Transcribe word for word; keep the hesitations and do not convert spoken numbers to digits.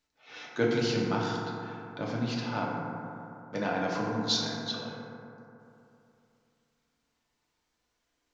Göttliche Macht darf er nicht haben, wenn er einer von uns sein soll.